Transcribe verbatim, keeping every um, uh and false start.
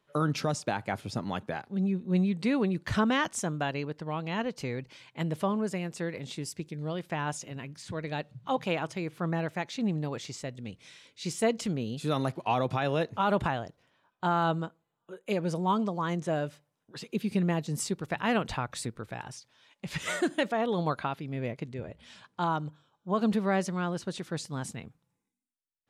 earn trust back after something like that. When you when you do, when you come at somebody with the wrong attitude, and the phone was answered, and she was speaking really fast, and I swear to God, okay, I'll tell you, for a matter of fact, she didn't even know what she said to me. She said to me... She's on like autopilot? Autopilot. Um, it was along the lines of, if you can imagine super fast. I don't talk super fast. If, if I had a little more coffee, maybe I could do it. Um, welcome to Verizon Wireless. What's your first and last name?